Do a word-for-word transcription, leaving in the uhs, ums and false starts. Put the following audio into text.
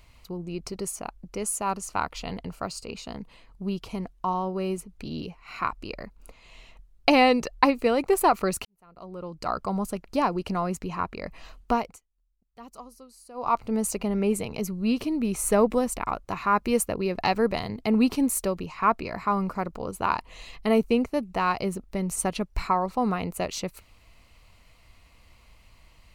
will lead to dis- dissatisfaction and frustration. We can always be happier. And I feel like this at first can sound a little dark, almost like, yeah, we can always be happier. But that's also so optimistic and amazing, is we can be so blissed out, the happiest that we have ever been, and we can still be happier. How incredible is that? And I think that that has been such a powerful mindset shift